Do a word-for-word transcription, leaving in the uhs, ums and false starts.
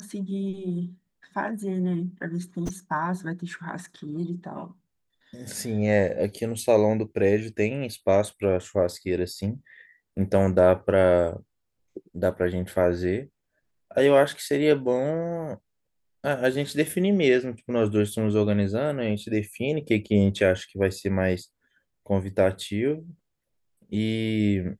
conseguir fazer, né? Pra ver se tem espaço, vai ter churrasqueira e tal. Sim, é, aqui no salão do prédio tem espaço para churrasqueira, sim, então dá para dá pra gente fazer. Aí eu acho que seria bom a, a gente definir mesmo, tipo, nós dois estamos organizando, a gente define o que, que a gente acha que vai ser mais convidativo